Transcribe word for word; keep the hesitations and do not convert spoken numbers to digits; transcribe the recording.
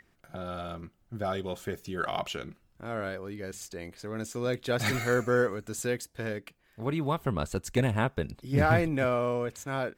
um, valuable fifth year option. All right. Well, you guys stink. So we're going to select Justin Herbert with the sixth pick. What do you want from us? That's going to happen. Yeah, I know. It's not